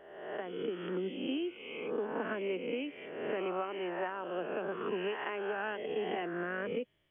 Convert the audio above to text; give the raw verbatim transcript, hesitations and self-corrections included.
Lucie, en l'été, vous allez voir des arbres se retrouver ailleurs également.